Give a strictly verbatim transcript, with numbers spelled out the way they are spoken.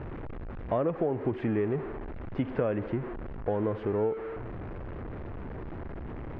anaform fosillerini, Tiktaalik, ondan sonra o